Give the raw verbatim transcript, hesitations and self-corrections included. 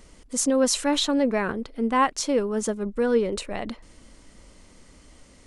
The snow was fresh on the ground, and that too was of a brilliant red.